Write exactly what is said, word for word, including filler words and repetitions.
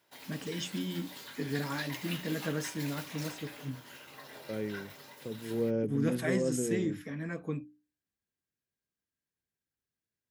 ما تلاقيش فيه غير عائلتين ثلاثة بس اللي معاك في مصر كلها. ايوه. طب وده في وبالنسبة عز بقى ل الصيف، يعني انا كنت